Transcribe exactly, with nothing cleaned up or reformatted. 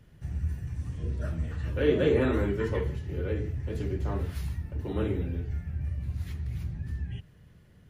They they animated this whole yeah, they they took their time. They put money into this.